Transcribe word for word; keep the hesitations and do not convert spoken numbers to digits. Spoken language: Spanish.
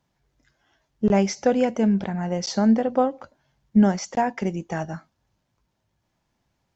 La historia temprana de Sonderborg no está acreditada.